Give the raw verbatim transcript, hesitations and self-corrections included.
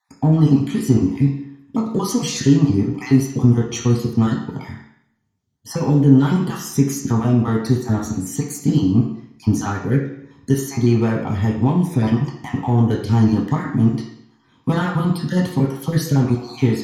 only increasingly, but also shrinking based on your choice of nightwear. So on the night of sixth of November two thousand sixteen, in Zagreb, the city where I had one friend and owned a tiny apartment, when I went to bed for the first time in years